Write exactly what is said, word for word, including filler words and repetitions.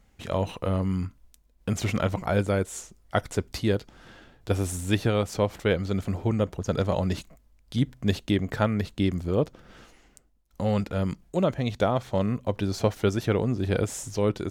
auch ähm, inzwischen einfach allseits akzeptiert, dass es sichere Software im Sinne von hundert Prozent einfach auch nicht gibt, nicht geben kann, nicht geben wird. Und ähm, unabhängig davon, ob diese Software sicher oder unsicher ist, sollte